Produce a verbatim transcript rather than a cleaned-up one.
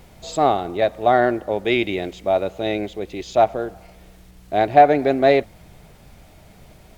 Son, yet learned obedience by the things which he suffered, and having been made